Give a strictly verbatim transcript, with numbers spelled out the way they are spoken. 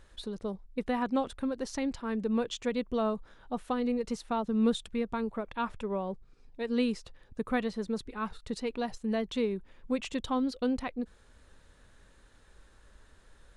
a little. If there had not come at the same time the much-dreaded blow of finding that his father must be a bankrupt after all, at least the creditors must be asked to take less than their due, which to Tom's untechnical